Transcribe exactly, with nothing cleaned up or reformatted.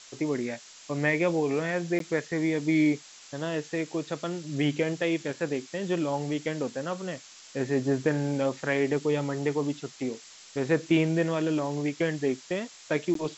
बहुत ही बढ़िया है। और मैं क्या बोल रहा हूँ यार, देख वैसे भी अभी है ना, ऐसे कुछ अपन वीकेंड टाइप ऐसे देखते हैं, जो लॉन्ग वीकेंड होते हैं ना अपने, जैसे जिस दिन फ्राइडे को या मंडे को भी छुट्टी हो, वैसे तीन दिन वाले लॉन्ग वीकेंड देखते हैं, ताकि उस